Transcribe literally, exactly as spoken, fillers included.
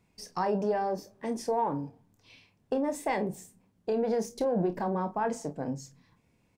ideas, and so on. In a sense, images too become our participants.